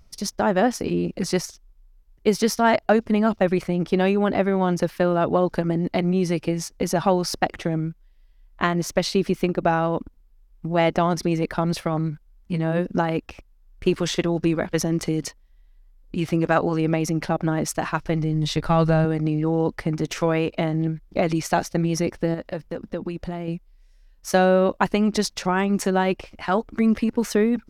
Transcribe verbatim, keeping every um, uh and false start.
it's just diversity. It's just, it's just like opening up everything. You know, you want everyone to feel like welcome, and, and music is, is a whole spectrum. And especially if you think about where dance music comes from, you know, like people should all be represented. You think about all the amazing club nights that happened in Chicago and New York and Detroit, and at least that's the music that that, that we play. So I think just trying to like help bring people through